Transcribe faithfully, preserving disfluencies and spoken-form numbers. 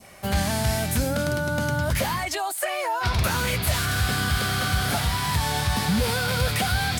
解除せよバレた